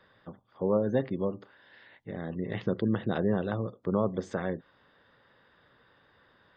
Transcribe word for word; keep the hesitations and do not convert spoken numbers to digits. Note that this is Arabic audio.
آه، هو ذكي برضه، يعني إحنا طول ما إحنا قاعدين على القهوة بنقعد بالساعات.